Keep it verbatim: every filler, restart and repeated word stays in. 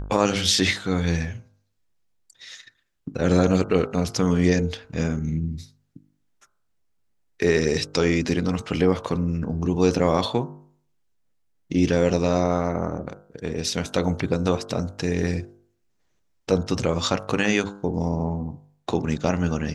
Hola Francisco, eh, la verdad no, no- no estoy muy bien. Em, eh, estoy teniendo unos problemas con un grupo de trabajo y la verdad eh, se me está complicando bastante tanto trabajar con ellos como comunicarme con ellos.